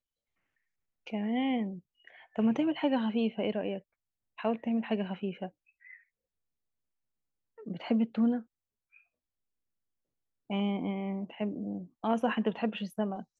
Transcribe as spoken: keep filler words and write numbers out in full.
كمان. طب ما تعمل حاجة خفيفة، ايه رأيك؟ حاول تعمل حاجة خفيفة. بتحب التونة؟ آه آه بتحب. اه صح، انت بتحبش السمك.